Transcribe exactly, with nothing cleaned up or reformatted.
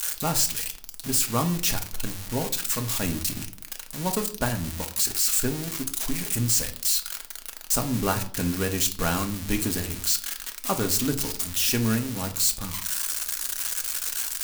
Lastly, this rum chap had brought from Haiti a lot of bandboxes filled with queer insects, some black and reddish-brown, big as eggs, others little and shimmering like sparks.